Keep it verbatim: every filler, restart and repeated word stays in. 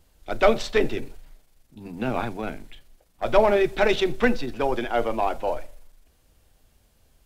And don't stint him. No, I won't. I don't want any perishing princes lording it over my boy.